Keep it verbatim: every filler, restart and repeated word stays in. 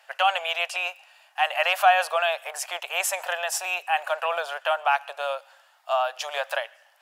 return immediately, and array fire is going to execute asynchronously and control is returned back to the uh, Julia thread.